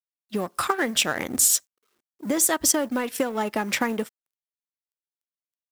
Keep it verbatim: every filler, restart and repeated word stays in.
your car insurance. This episode might feel like I'm trying to